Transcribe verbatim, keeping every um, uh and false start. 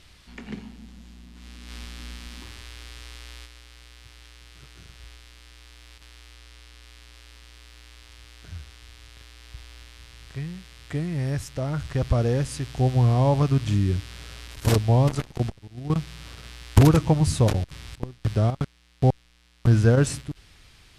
Quem, quem é esta que aparece como a alva do dia, formosa como a lua, pura como o sol, formidável como um exército